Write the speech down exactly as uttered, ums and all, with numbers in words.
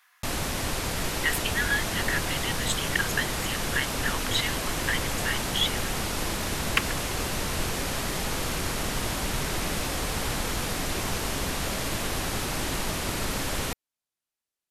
Das Innere der Kapelle besteht aus einem sehr breiten Hauptschiff und einem Seitenschiff.